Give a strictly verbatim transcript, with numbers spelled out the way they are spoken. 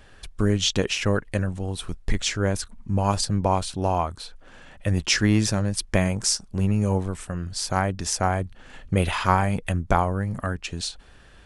bridged at short intervals with picturesque moss-embossed logs, and the trees on its banks, leaning over from side to side, made high and bowering arches.